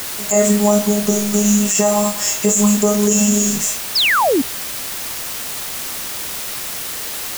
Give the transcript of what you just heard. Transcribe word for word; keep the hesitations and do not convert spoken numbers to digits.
Everyone who believes, y'all, if we believe.